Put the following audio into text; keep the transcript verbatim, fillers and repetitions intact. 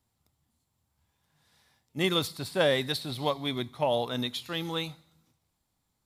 Needless to say, this is what we would call an extremely